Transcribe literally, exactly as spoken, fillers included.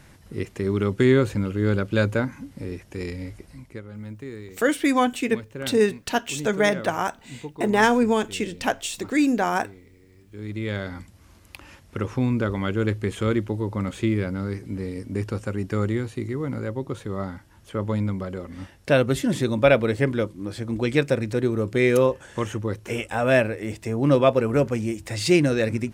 este, europeos en el Río de la Plata, este, que realmente First we want you to, to touch the red dot, and now we want you to touch the green dot. Yo diría profunda, con mayor espesor y poco conocida, ¿no? de, de, de estos territorios, y que bueno, de a poco se va se va poniendo en valor, ¿no? Claro, pero si uno se compara, por ejemplo, no sé, con cualquier territorio europeo, por supuesto. Eh, a ver, este, uno va por Europa y está lleno de arquitect-